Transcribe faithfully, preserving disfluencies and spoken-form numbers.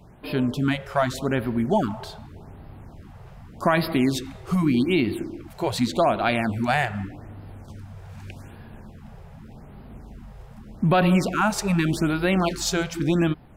to make Christ whatever we want. Christ is who he is. Of course, he's God. I am who I am. But he's asking them so that they might search within them